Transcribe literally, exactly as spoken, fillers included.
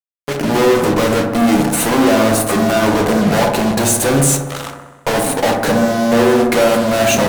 Will the weather be three hours from now within walking distance of Okanogan National